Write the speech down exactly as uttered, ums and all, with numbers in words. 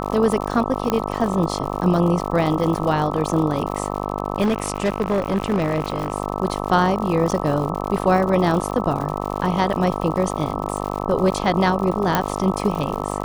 There was a complicated cousinship among these Brandons, Wilders, and Lakes, inextricable intermarriages, which five years ago, before I renounced the bar, I had at my fingers' ends, but which had now relapsed into haze.